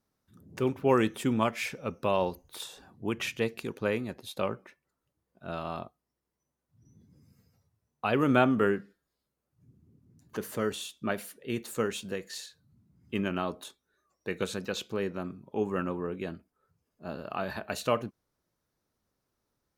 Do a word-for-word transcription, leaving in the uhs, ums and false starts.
Don't worry too much about which deck you're playing at the start. Uh, I remember the first my f- eight first decks in and out because I just played them over and over again. Uh, I ha- I started